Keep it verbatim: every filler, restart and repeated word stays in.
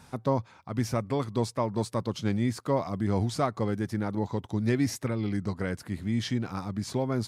na to, aby sa dlh dostal dostatočne nízko, aby ho Husákove deti na dôchodku nevystrelili do gréckych výšin a aby Slovensko